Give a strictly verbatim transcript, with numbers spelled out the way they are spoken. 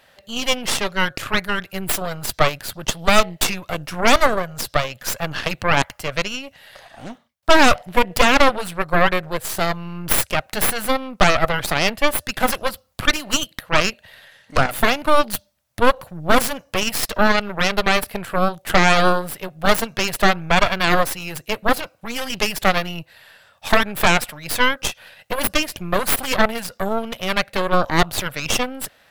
Eating sugar triggered insulin spikes, which led to adrenaline spikes and hyperactivity. But the data was regarded with some skepticism by other scientists because it was pretty weak, right? Yeah. Feingold's book wasn't based on randomized controlled trials. It wasn't based on meta-analyses. It wasn't really based on any hard and fast research. It was based mostly on his own anecdotal observations.